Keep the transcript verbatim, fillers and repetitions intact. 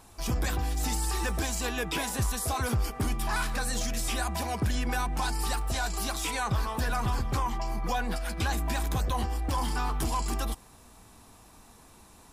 Je persiste, les baisers, les baisers, c'est ça le but. Casier judiciaire bien rempli, mais à pas de fierté à dire je suis un délinquant. One life, perds pas ton temps pour un putain de